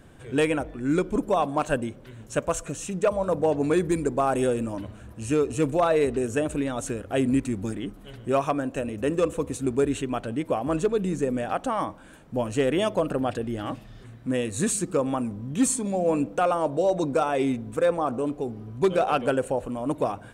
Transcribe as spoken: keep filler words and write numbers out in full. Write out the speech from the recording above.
léegi nag le pourquoi Matadi c'est parce que si jamono boobu may bind baar yooyu noonu je je voyais des influenceurs ay nit yu bëri yoo xamante ni dañ doon focus lu bëri ci Matadi quoi man je me disais mais attends bon j'ai rien contre Matadi hein mais juste que man gisuma woon talent boobu gars yi vraiment doon ko bëgg a àggale foofu noonu quoi